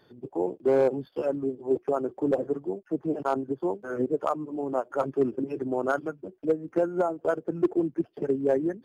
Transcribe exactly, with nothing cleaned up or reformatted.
ድቆ በውስጥ ያሉ ህዝቦቿን እኩል አድርጎ ፍትህን አንግሶ የተጣመመውን አካንቶል ለሄድ መሆን አለበት። ስለዚህ ከዛ አንፃር ትልቁን ፒክቸር ያያየን